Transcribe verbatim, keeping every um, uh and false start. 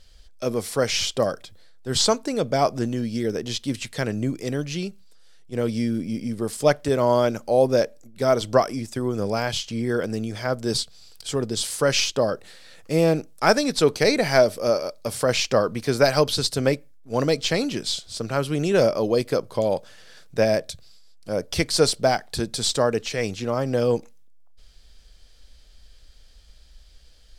of a fresh start. There's something about the new year that just gives you kind of new energy. You know, you, you, you've reflected on all that God has brought you through in the last year, and then you have this sort of this fresh start. And I think it's okay to have a, a fresh start because that helps us to make want to make changes. Sometimes we need a, a wake-up call that uh, kicks us back to, to start a change. You know, I know